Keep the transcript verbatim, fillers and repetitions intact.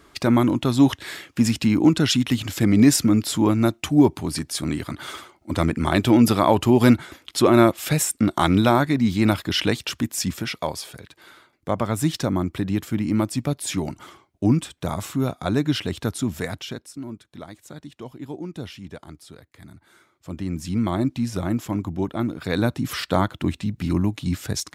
Der Mann untersucht, wie sich die unterschiedlichen Feminismen zur Natur positionieren. Und damit meinte unsere Autorin zu einer festen Anlage, die je nach Geschlecht spezifisch ausfällt. Barbara Sichtermann plädiert für die Emanzipation und dafür, alle Geschlechter zu wertschätzen und gleichzeitig doch ihre Unterschiede anzuerkennen, von denen sie meint, die seien von Geburt an relativ stark durch die Biologie festgelegt.